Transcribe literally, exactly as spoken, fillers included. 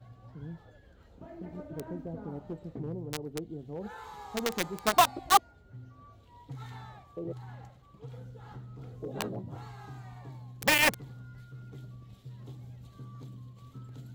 Mm-hmm. I think that's when I took this morning when I was eight years old. I guess I just got...